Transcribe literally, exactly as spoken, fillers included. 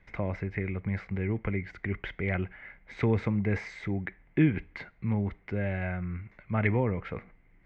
ta sig till åtminstone Europa Leagues gruppspel så som det såg ut mot eh, Maribor också.